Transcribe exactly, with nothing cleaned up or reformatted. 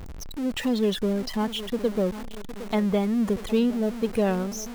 Two treasures were attached to the boat, and then the three lovely girls